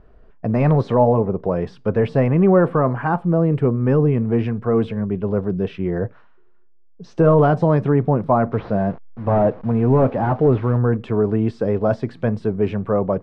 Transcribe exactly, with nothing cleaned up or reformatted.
And the analysts are all over the place, but they're saying anywhere from half a million to a million Vision Pros are going to be delivered this year. Still, that's only three point five percent, but when you look, Apple is rumored to release a less expensive Vision Pro by